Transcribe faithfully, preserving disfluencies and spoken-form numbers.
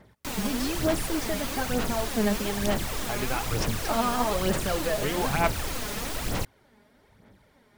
Did you listen to the cover of Telephone at the end of it? I did not listen. Oh, it was so good. We will have